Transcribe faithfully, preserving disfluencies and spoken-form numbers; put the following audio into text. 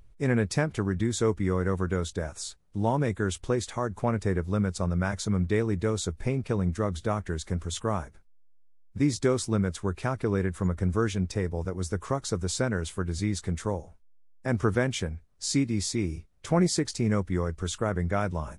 In an attempt to reduce opioid overdose deaths, lawmakers placed hard quantitative limits on the maximum daily dose of pain-killing drugs doctors can prescribe. These dose limits were calculated from a conversion table that was the crux of the Centers for Disease Control and Prevention, C D C, twenty sixteen opioid prescribing guidelines.